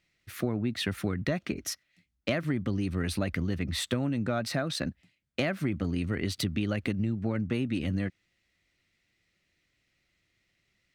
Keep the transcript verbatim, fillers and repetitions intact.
four weeks or four decades. Every believer is like a living stone in God's house, and every believer is to be like a newborn baby in their